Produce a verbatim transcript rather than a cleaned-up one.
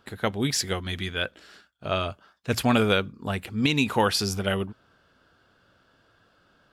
a couple weeks ago, maybe that uh, that's one of the like mini courses that I would